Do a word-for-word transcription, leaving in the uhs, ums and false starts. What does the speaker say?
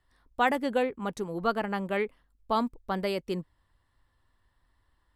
படகுகள் மற்றும் உபகரணங்கள் பம்ப் பந்தயத்தின்